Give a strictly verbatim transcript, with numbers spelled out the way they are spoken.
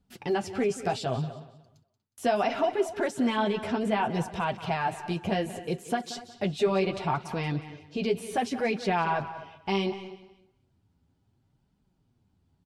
and that's pretty special. So I hope his personality comes out in this podcast because it's such a joy to talk to him. He did such a great job, and